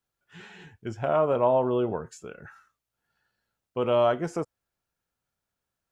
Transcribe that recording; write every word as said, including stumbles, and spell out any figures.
is how that all really works there. But uh, I guess that's